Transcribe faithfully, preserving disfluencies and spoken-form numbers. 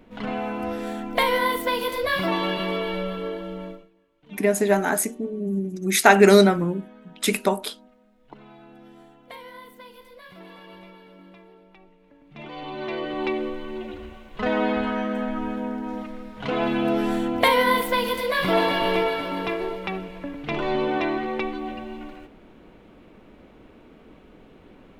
A criança já nasce com o Instagram na mão, TikTok.